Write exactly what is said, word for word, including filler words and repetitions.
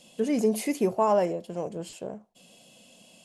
就是已经躯体化了耶，这种就是。